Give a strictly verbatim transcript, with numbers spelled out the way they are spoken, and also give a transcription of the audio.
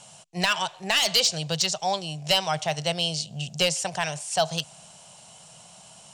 not not additionally, but just only them are attracted. That means you, there's some kind of self-hate.